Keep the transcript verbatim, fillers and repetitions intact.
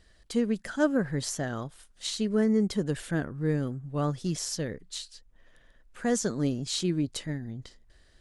To recover herself, she went into the front room while he searched. Presently she returned.